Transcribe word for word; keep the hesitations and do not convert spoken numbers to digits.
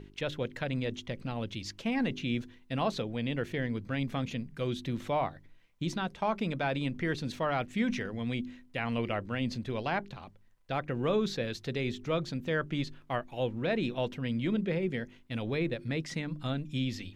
just what cutting-edge technologies can achieve and also when interfering with brain function goes too far. He's not talking about Ian Pearson's far-out future when we download our brains into a laptop. Doctor Rose says today's drugs and therapies are already altering human behavior in a way that makes him uneasy.